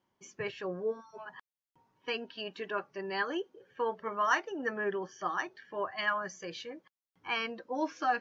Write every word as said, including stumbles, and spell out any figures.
Special warm thank you to Doctor Nellie for providing the Moodle site for our session, and also